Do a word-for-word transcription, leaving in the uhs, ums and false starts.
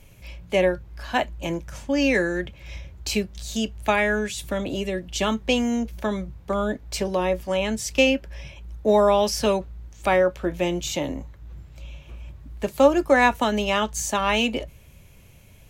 that are cut and cleared to keep fires from either jumping from burnt to live landscape or also fire prevention. The photograph on the outside